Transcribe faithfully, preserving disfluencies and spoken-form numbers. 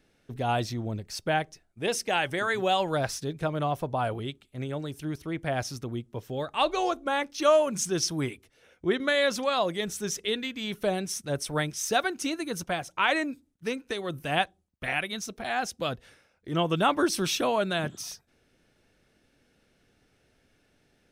guys you wouldn't expect. This guy very well rested coming off a bye week, and he only threw three passes the week before. I'll go with Mac Jones this week. We may as well against this Indy defense that's ranked seventeenth against the pass. I didn't think they were that bad against the pass, but, you know, the numbers are showing that